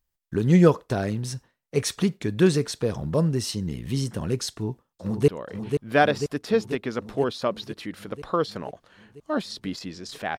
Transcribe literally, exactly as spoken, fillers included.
Le New York Times explique que deux experts en bande dessinée visitant l'expo ont dé- That a statistic is a poor substitute for the personal. Our species is fascinating.